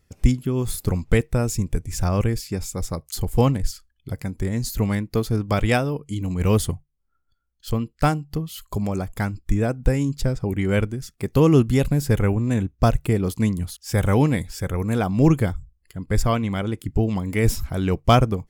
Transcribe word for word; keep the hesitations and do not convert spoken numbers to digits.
platillos, trompetas, sintetizadores y hasta saxofones. La cantidad de instrumentos es variado y numeroso. Son tantos como la cantidad de hinchas auriverdes que todos los viernes se reúnen en el Parque de los Niños. Se reúne, se reúne la murga, que ha empezado a animar al equipo bumangués, al Leopardo,